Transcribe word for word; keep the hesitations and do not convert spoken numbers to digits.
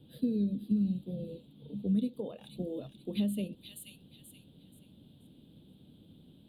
คือมึงกูกูไม่ได้โกรธอะกูแบบกูแค่เซ็ง